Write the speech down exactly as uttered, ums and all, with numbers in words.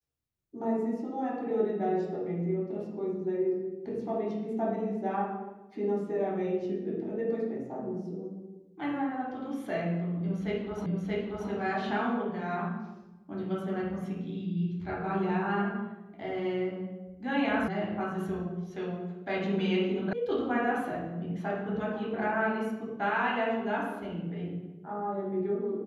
Mas isso não é prioridade também, tem outras coisas aí, principalmente me estabilizar financeiramente, para depois pensar nisso, né. Mas vai dar tudo certo. Eu sei que você eu sei que você vai achar um lugar onde você vai conseguir ir trabalhar, eh, ganhar, né, fazer seu seu pé de meia aqui no Bra e tudo vai dar certo, amiga. Saiba que eu tô aqui para lhe escutar e lhe ajudar sempre. Ai, amiga, eu